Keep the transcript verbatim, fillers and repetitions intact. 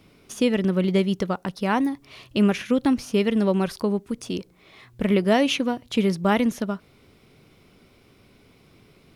Северного Ледовитого океана и маршрутом Северного морского пути, пролегающего через Баренцево